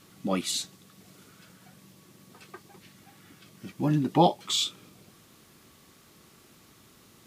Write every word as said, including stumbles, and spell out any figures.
mice. There's one in the box.